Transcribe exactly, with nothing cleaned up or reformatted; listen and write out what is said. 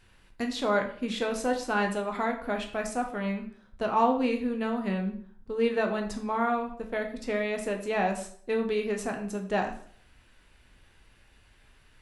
In short, he shows such signs of a heart crushed by suffering that all we who know him believe that when tomorrow the fair Quiteria says yes, it will be his sentence of death.